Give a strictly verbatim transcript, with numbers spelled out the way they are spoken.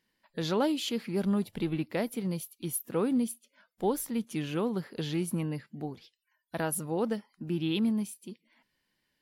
желающих вернуть привлекательность и стройность после тяжелых жизненных бурь, развода, беременности,